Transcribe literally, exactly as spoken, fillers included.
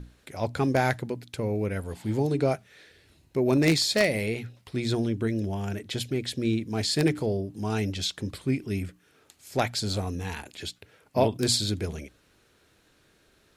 I'll come back about the toe, whatever. If we've only got, but when they say, please only bring one, it just makes me, my cynical mind just completely flexes on that. Just, oh, well, this is a billing.